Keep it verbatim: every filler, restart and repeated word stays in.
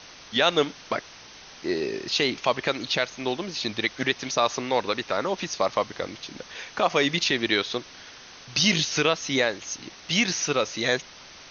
Yanım bak e, şey fabrikanın içerisinde olduğumuz için direkt üretim sahasının orada bir tane ofis var fabrikanın içinde. Kafayı bir çeviriyorsun. Bir sıra C N C. Bir sıra C N C.